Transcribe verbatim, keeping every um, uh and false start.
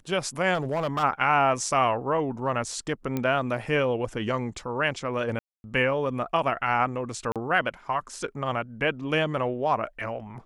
Just then one of my eyes saw a roadrunner skipping down the hill with a young tarantula in its bill, and the other eye noticed a rabbit hawk sitting on a dead limb in a water elm.